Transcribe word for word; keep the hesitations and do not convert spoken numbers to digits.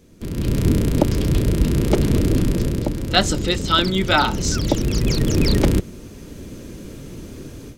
That's the fifth time you've asked.